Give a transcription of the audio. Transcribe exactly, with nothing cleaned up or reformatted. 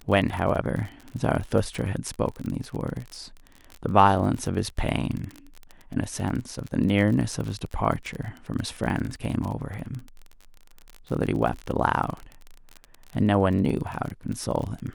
When, however, Zarathustra had spoken these words, the violence of his pain and a sense of the nearness of his departure from his friends came over him, so that he wept aloud, and no one knew how to console him.